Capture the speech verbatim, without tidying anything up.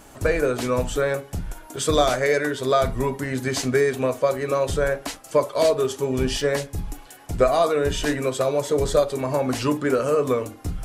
Betas, you know what I'm saying? Just a lot of haters, a lot of groupies, this and this, motherfucker, you know what I'm saying? Fuck all those fools and shit. The other and shit, you know, so I want to say what's up to my homie Droopy the Hoodlum.